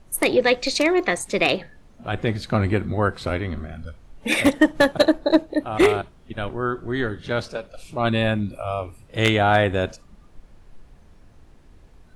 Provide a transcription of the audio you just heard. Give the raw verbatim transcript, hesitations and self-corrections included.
that you'd like to share with us today? I think it's going to get more exciting, Amanda. uh, you know, we're we are just at the front end of A I that